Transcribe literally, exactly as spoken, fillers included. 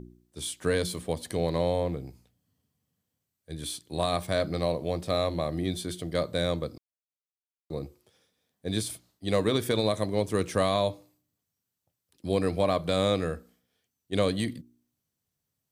the stress of what's going on and and just life happening all at one time. My immune system got down, but and just, you know, really feeling like I'm going through a trial, wondering what I've done, or, you know, you